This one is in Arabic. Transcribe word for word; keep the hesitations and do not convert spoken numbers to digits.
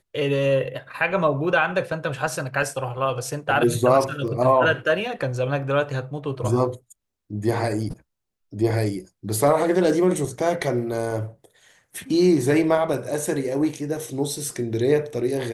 إيه، حاجه موجوده عندك فانت مش حاسس انك عايز تروح لها، بس انت عارف انت مثلا بالظبط، لو كنت في اه. بلد تانية كان زمانك دلوقتي هتموت وتروح. بالظبط. دي حقيقة. دي حقيقة. بس انا الحاجات القديمة اللي شفتها كان آه، في ايه زي معبد اثري قوي كده في نص اسكندرية بطريقة